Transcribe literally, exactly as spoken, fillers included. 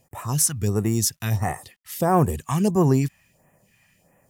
Possibilities ahead. Founded on a belief